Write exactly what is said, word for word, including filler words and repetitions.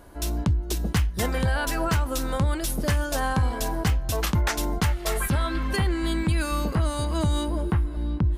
Let me love you while the moon is still out. Something in you